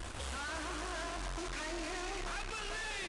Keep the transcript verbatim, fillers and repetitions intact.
I believe.